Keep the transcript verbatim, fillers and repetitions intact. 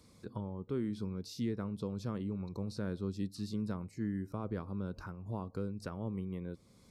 哦，对于整个企业当中，像以我们公司来说，其实执行长去发表他们的谈话跟展望明年的